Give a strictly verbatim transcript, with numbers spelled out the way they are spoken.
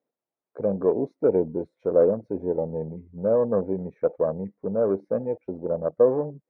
Kręgouste ryby, strzelające zielonymi, neonowymi światłami, płynęły sennie przez granatową